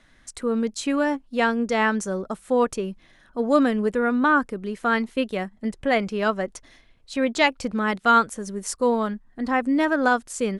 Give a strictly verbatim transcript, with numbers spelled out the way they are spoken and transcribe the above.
to a mature young damsel of forty, a woman with a remarkably fine figure, and plenty of it. She rejected my advances with scorn, and I have never loved since.